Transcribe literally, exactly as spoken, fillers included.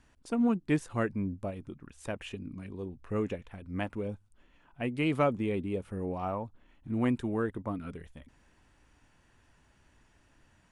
Somewhat disheartened by the reception my little project had met with, I gave up the idea for a while and went to work upon other things.